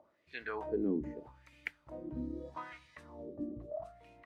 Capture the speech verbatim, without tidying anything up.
in de open ocean.